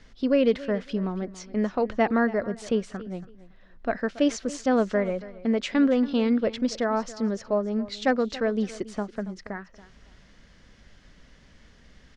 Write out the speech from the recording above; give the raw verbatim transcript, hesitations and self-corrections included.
He waited for a few moments, in the hope that Margaret would say something, but her face was still averted, and the trembling hand which Mister Austen was holding struggled to release itself from his grasp.